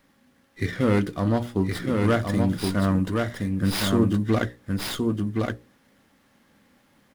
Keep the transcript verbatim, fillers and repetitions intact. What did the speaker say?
He heard a muffled he heard ratting a muffled sound, ratting and sound, saw the black and saw the black